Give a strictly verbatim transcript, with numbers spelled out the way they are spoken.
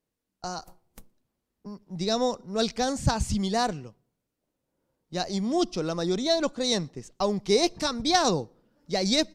uh, digamos, no alcanza a asimilarlo. ¿Ya? Y muchos, la mayoría de los creyentes, aunque es cambiado, ya, y es